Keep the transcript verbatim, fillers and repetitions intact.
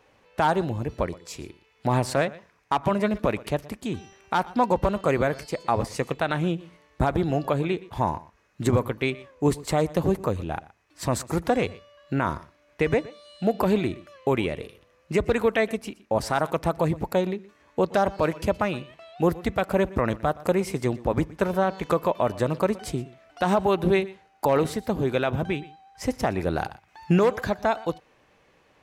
ତାରି ମୁହଁରେ ପଡ଼ିଛି। ମହାଶୟ, ଆପଣ ଜଣେ ପରୀକ୍ଷାର୍ଥୀ କି? ଆତ୍ମଗୋପନ କରିବାର କିଛି ଆବଶ୍ୟକତା ନାହିଁ ଭାବି ମୁଁ କହିଲି ହଁ। ଯୁବକଟି ଉତ୍ସାହିତ ହୋଇ କହିଲା, ସଂସ୍କୃତରେ? ନା। ତେବେ? ମୁଁ କହିଲି ଓଡ଼ିଆରେ। ଯେପରି ଗୋଟାଏ କିଛି ଅସାର କଥା କହି ପକାଇଲି ଓ ତାର ପରୀକ୍ଷା ପାଇଁ ମୂର୍ତ୍ତି ପାଖରେ ପ୍ରଣିପାତ କରି ସେ ଯେଉଁ ପବିତ୍ରତା ଟିକକ ଅର୍ଜନ କରିଛି ତାହା ବୋଧହୁଏ କଳୁଷିତ ହୋଇଗଲା ଭାବି ସେ ଚାଲିଗଲା। ନୋଟ୍ ଖାତା ଓ